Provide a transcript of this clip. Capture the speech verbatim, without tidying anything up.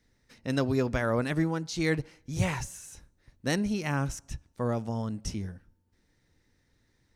in the wheelbarrow, and everyone cheered, yes. Then he asked for a volunteer.